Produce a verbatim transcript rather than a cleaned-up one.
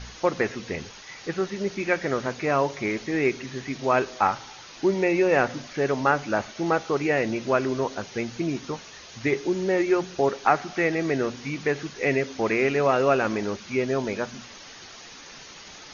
por B sub n. Eso significa que nos ha quedado que f de x es igual a un medio de a sub cero más la sumatoria de n igual uno hasta infinito de un medio por a sub n menos i b sub n por e elevado a la menos i n omega sub.